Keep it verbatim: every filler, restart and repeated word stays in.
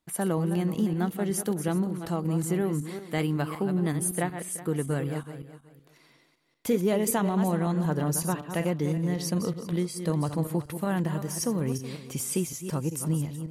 salongen innanför det stora mottagningsrum där invasionen strax skulle börja. Tidigare samma morgon hade de svarta gardiner som upplyste om att hon fortfarande hade sorg till sist tagits ner.